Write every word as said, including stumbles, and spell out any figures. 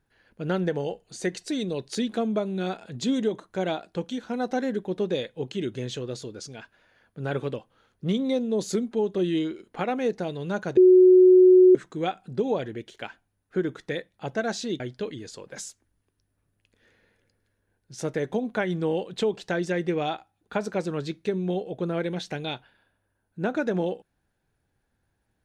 何でも脊椎の椎間板が重力から解き放たれることで起きる現象だそうですが、なるほど、人間の寸法というパラメーターの中で服はどうあるべきか、古くて新しい回と言えそうです。さて、今回の長期滞在では数々の実験も行われましたが、中でも